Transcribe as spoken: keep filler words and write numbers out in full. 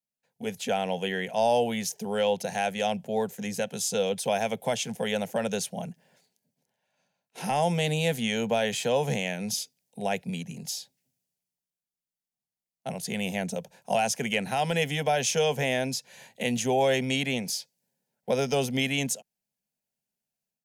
with John O'Leary. Always thrilled to have you on board for these episodes. So I have a question for you on the front of this one. How many of you, by a show of hands, like meetings? I don't see any hands up. I'll ask it again. How many of you, by a show of hands, enjoy meetings? Whether those meetings